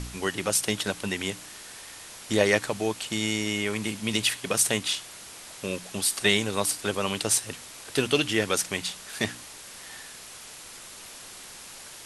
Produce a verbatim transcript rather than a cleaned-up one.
engordei bastante na pandemia. E aí acabou que eu ide- me identifiquei bastante com, com os treinos. Nossa, tô levando muito a sério. Eu treino todo dia, basicamente.